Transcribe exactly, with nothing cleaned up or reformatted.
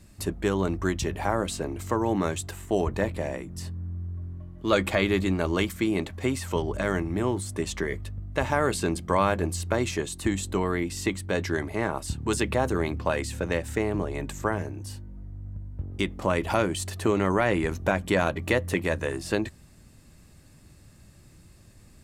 to Bill and Bridget Harrison for almost four decades. Located in the leafy and peaceful Erin Mills district, the Harrisons' bright and spacious two-storey, six-bedroom house was a gathering place for their family and friends. It played host to an array of backyard get-togethers and